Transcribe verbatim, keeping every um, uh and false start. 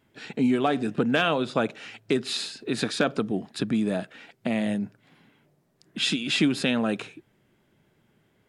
and you're like this. But now it's like it's it's acceptable to be that. And she she was saying like